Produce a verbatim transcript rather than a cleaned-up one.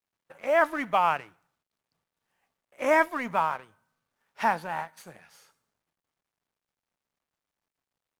Everybody, everybody has access.